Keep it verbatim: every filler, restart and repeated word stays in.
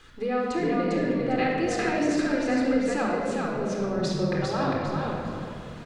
The alternative that at this crisis presents itself was lower spoken aloud.